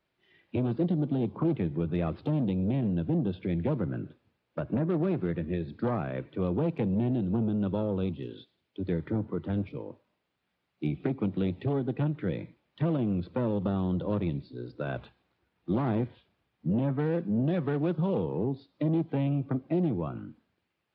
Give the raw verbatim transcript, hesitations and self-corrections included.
He was intimately acquainted with the outstanding men of industry and government, but never wavered in his drive to awaken men and women of all ages to their true potential. He frequently toured the country, telling spellbound audiences that life never, never withholds anything from anyone.